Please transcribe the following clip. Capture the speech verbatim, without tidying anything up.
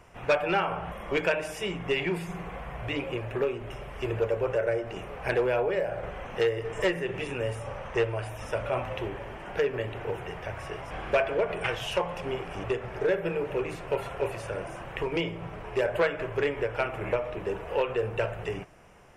But now we can see the youth being employed in boda boda riding, and we are aware uh, as a business they must succumb to payment of the taxes. But what has shocked me is the revenue police officers. To me, they are trying to bring the country back to the olden dark days.